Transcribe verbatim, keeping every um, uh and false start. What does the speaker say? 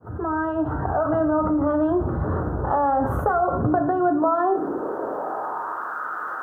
My oatmeal milk and honey. Uh, so, but they would like